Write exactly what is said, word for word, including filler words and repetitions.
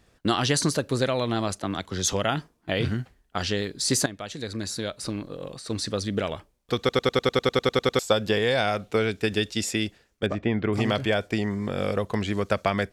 No a že ja som sa tak pozerala na vás tam akože zhora, hej, uh-huh. a že ste sa im páčili, tak sme si, som, som si vás vybrala. Toto to, to, to, to, to, to, to, to sa deje a to, že tie deti si medzi tým druhým a piatým rokom života pamätajú